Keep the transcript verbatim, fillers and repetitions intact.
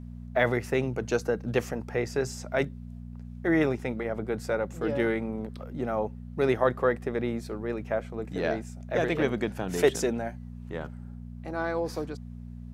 everything, but just at different paces. I, I really think we have a good setup for yeah. doing, you know, really hardcore activities or really casual activities. Yeah, yeah I think we have a good foundation. Fits in there. Yeah. And I also just